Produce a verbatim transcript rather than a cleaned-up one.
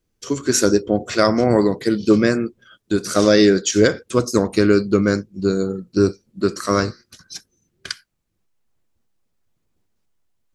Je trouve que ça dépend clairement dans quel domaine de travail euh, tu es. Toi, tu es dans quel domaine de, de, de travail?